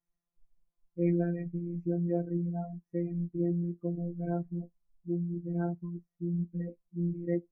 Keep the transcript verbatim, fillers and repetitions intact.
En la definición de arriba se entiende como grafo un grafo simple indirecto.